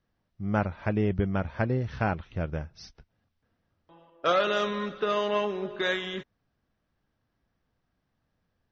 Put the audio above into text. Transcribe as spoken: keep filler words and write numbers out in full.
مرحله به مرحله خلق کرده است. الم تروا کیف